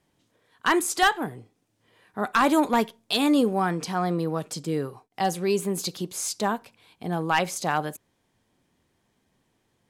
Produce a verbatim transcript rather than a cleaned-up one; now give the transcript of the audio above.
I'm stubborn, or I don't like anyone telling me what to do, as reasons to keep stuck in a lifestyle that's